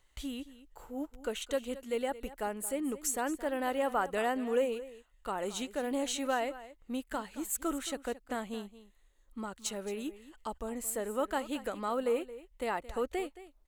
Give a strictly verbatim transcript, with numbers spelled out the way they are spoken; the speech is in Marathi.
खूप कष्ट घेतलेल्या पिकांचे नुकसान करणाऱ्या वादळांमुळे काळजी करण्याशिवाय मी काहीच करू शकत नाही. मागच्या वेळी आपण सर्व काही गमावले ते आठवते?